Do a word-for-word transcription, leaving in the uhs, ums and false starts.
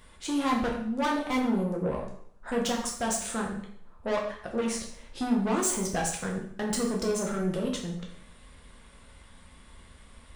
She had but one enemy in the world, her Jack's best friend, or at least he was his best friend until the days of her engagement.